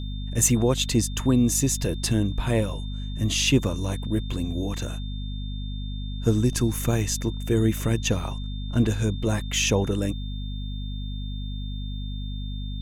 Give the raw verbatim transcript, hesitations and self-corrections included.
as he watched his twin sister turn pale and shiver like rippling water. Her little face looked very fragile under her black shoulder-length